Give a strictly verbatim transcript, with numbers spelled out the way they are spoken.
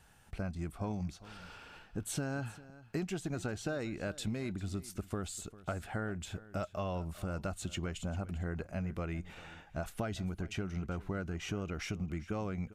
plenty of homes. It's uh, interesting, as I say, uh, to me, because it's the first I've heard uh, of uh, that situation. I haven't heard anybody uh, fighting with their children about where they should or shouldn't be going.